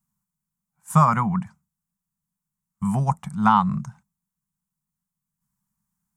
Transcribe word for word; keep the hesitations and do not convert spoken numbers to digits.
Förord. Vårt land.